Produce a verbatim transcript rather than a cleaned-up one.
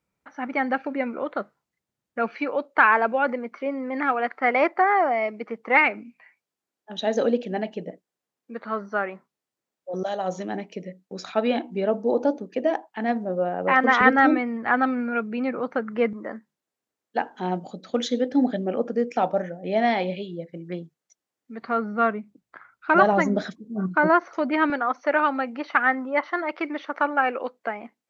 صاحبتي عندها فوبيا من القطط، لو في قطة على بُعد مترين منها والّا تلاتة بتترعب. أنا مش عايزة أقول لِك إن أنا كده. بتهزري! والله العظيم أنا كده، وصحابي بيربّوا قطط وكده، أنا ما ب أنا بادخلش أنا بيتهم من أنا من مُربّين القطط جدًا. لأ، أنا ما بادخلش بيتهم غير ما القطة دي تطلع برّه، يا أنا يا هي في البيت. بتهزري! والله خلاص العظيم نج باخاف منهم خلاص بجد. خديها من قصرها وما تجيش عندي، عشان أكيد مش هاطلّع القطة يعني.